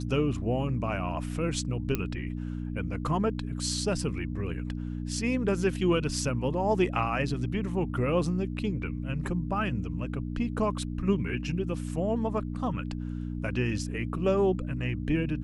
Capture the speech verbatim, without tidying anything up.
those worn by our first nobility, and the comet, excessively brilliant, seemed as if you had assembled all the eyes of the beautiful girls in the kingdom and combined them like a peacock's plumage into the form of a comet, that is, a globe and a bearded